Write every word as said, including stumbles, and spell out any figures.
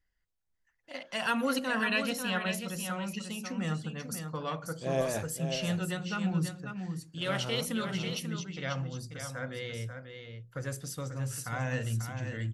É, é, a música, na verdade, assim, é uma expressão de sentimento, né? Você coloca o que você está É, sentindo dentro da música. E eu acho que esse é aham. meu objetivo de criar música, sabe? É fazer as pessoas dançarem, se